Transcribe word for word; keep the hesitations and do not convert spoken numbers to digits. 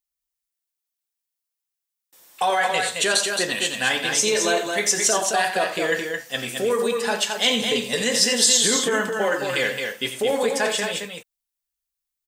Alright, it's just finished. Now you can see it picks itself back up here. And before we touch anything, and this is super important here, before we touch anything,